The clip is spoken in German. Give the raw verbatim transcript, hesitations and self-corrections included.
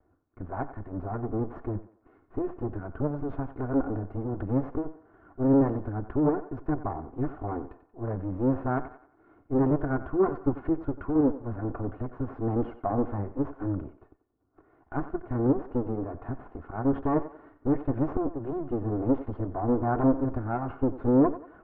Gesagt hat ihm Sorge Nietzsche. Sie ist Literaturwissenschaftlerin an der T U Dresden und in der Literatur ist der Baum ihr Freund. Oder wie sie es sagt, in der Literatur ist noch viel zu tun, was ein komplexes Mensch-Baum-Verhältnis angeht. Astrid Kaminski, die in der Taz die Fragen stellt, möchte wissen, wie diese menschliche Baumwerdung literarisch funktioniert